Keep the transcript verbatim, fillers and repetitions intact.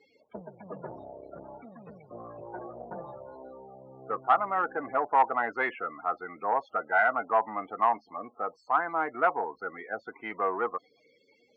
The Pan American Health Organization has endorsed a Guyana government announcement that cyanide levels in the Essequibo River